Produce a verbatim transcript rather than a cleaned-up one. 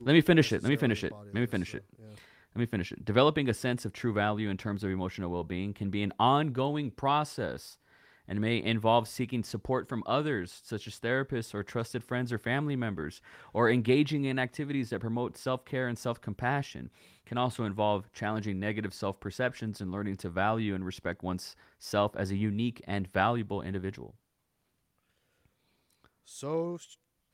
Let me finish it. Let me finish it. Let me finish it. Yeah. Let me finish it. Developing a sense of true value in terms of emotional well-being can be an ongoing process and may involve seeking support from others, such as therapists or trusted friends or family members, or engaging in activities that promote self-care and self-compassion. Can also involve challenging negative self-perceptions and learning to value and respect oneself as a unique and valuable individual. So